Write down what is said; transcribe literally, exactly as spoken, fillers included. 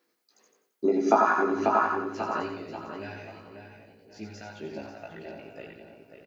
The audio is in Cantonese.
你煩唔煩仔嘅？尖沙咀站等緊你哋